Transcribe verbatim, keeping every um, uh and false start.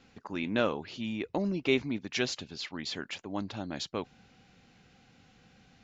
No, he only gave me the gist of his research the one time I spoke.